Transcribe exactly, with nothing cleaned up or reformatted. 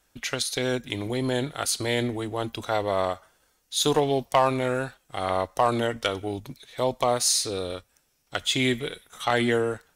interested in women. As men, we want to have a suitable partner, a partner that will help us uh, achieve higher